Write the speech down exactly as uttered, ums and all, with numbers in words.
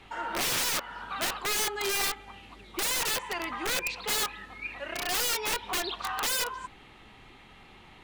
виконує Віра Сердючка, Реня Кончковська.